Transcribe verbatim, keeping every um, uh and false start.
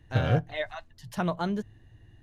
uh, air, uh, to tunnel under